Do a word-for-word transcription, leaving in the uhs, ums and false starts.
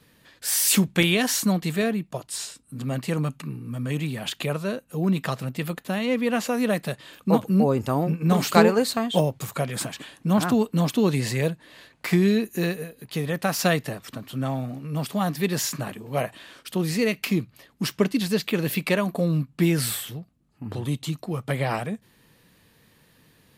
Se o P S não tiver hipótese de manter uma, uma maioria à esquerda, a única alternativa que tem é virar-se à direita. Ou, não, ou então não provocar estou, eleições. Ou provocar eleições. Não, ah. estou, não estou a dizer que, uh, que a direita aceita. Portanto, não, não estou a antever esse cenário. Agora, estou a dizer é que os partidos da esquerda ficarão com um peso uhum. político a pagar